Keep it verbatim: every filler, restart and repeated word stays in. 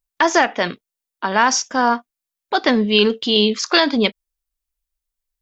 A zatem Alaska, potem wilki, względnie